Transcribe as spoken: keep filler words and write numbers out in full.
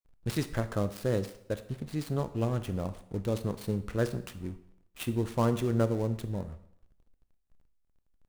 Missus Packard says that if it is not large enough or does not seem pleasant to you, she will find you another one tomorrow.